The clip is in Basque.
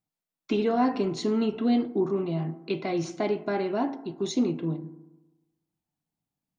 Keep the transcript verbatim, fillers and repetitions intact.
Tiroak entzun nituen urrunean, eta ehiztari pare bat ikusi nituen.